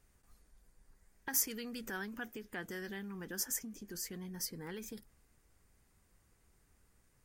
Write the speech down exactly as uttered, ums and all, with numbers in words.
Ha sido invitado a impartir cátedra en numerosas instituciones nacionales y extranjeras.